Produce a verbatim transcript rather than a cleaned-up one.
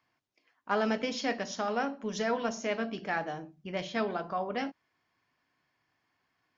A la mateixa cassola poseu la ceba picada i deixeu-la coure